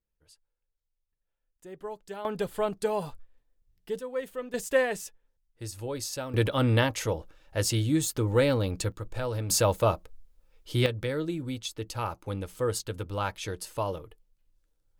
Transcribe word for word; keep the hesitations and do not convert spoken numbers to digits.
They broke down the front door. Get away from the stairs. His voice sounded unnatural as he used the railing to propel himself up. He had barely reached the top when the first of the black shirts followed.